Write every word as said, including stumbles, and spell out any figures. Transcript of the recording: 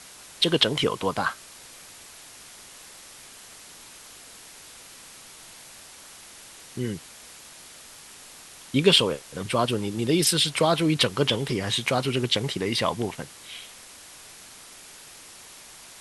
这个整体有多大？嗯，一个手也能抓住你。你的意思是抓住一整个整体，还是抓住这个整体的一小部分？